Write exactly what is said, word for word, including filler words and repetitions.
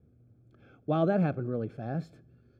Wow, that happened really fast.